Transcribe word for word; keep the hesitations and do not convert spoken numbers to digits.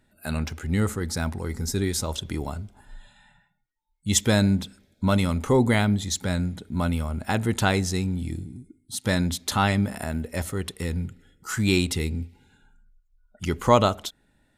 an entrepreneur, for example, or you consider yourself to be one, you spend money on programs, you spend money on advertising, you spend time and effort in creating your product.